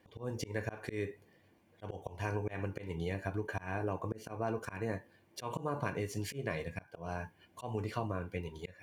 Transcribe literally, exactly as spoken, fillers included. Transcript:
โทษจริงๆนะครับคือระบบของทางโรงแรมมันเป็นอย่างนี้ครับลูกค้าเราก็ไม่ทราบว่าลูกค้าเนี่ยจองเข้ามาผ่านเอเจนซี่ไหนนะครับแต่ว่าข้อมูลที่เข้ามามันเป็นอย่างนี้ครับ